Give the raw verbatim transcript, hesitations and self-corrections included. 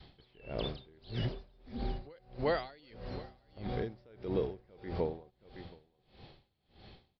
Where, where are you? Where are you? I'm inside the little cubby hole. Cubby hole.